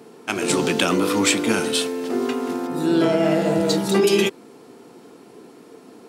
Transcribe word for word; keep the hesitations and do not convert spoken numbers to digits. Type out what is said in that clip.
Damage will be done before she goes. Let me